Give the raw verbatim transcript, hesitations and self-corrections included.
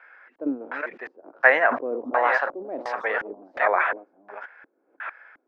Kayaknya baru kalah satu match sampai ya kalah.